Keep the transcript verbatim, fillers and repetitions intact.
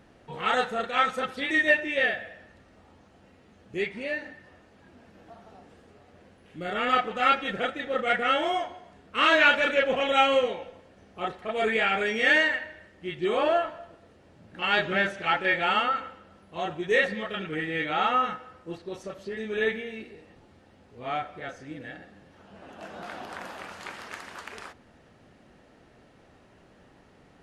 भारत सरकार सब्सिडी देती है। देखिए, मैं राणा प्रताप की धरती पर बैठा हूं, आज आकर के बोल रहा हूं, और खबर ये आ रही है कि जो गाय भैंस काटेगा और विदेश मटन भेजेगा उसको सब्सिडी मिलेगी। वाह, क्या सीन है।